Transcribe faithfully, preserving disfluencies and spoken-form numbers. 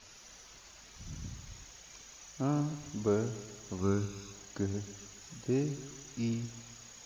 А, Б, В, Г, Д, И.